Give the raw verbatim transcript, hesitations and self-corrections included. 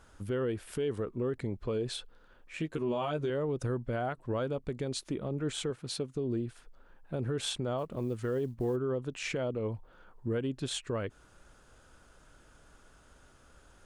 very favorite lurking place. She could lie there with her back right up against the undersurface of the leaf, and her snout on the very border of its shadow, ready to strike.